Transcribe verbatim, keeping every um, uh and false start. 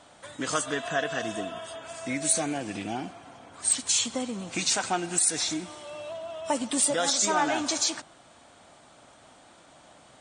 میخواست به پره پریده بود. دیگه دوستم نداری نه؟ تو چی داری میگی؟ هیچ وقت منو دوست داشتی؟ اگه دوست داشتی الان اینجا چی